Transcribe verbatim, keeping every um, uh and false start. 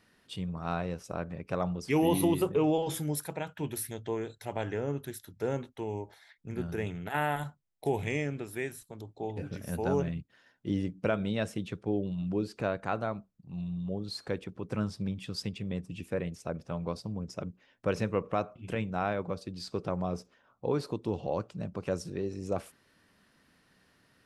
Tim Maia, sabe? Aquela música Eu ouço, uso- eu ouço música pra tudo, assim, eu tô trabalhando, tô estudando, tô indo de... treinar, correndo, às vezes, quando eu corro Eu, de eu fone. também. E pra mim, assim, tipo, música, cada música, tipo, transmite um sentimento diferente, sabe? Então eu gosto muito, sabe? Por exemplo, pra treinar, eu gosto de escutar umas. Ou eu escuto rock, né? Porque às vezes a